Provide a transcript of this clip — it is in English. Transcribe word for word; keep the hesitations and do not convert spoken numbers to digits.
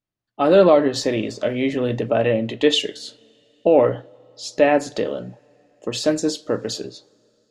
Other larger cities are usually divided into districts, or "stadsdelen", for census purposes.